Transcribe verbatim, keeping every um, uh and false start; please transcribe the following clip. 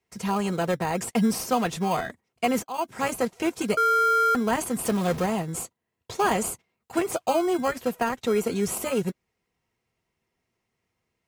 Italian leather bags, and so much more, and is all priced at fifty to less than similar brands. Plus, Quince only works with factories that use safe